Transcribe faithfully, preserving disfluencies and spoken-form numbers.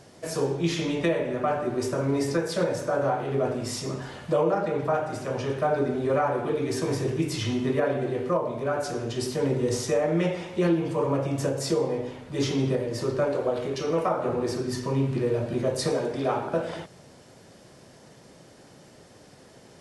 I cimiteri da parte di questa amministrazione è stata elevatissima. Da un lato infatti stiamo cercando di migliorare quelli che sono i servizi cimiteriali veri e propri grazie alla gestione di A S M e all'informatizzazione dei cimiteri. Soltanto qualche giorno fa abbiamo reso disponibile l'applicazione Aldilab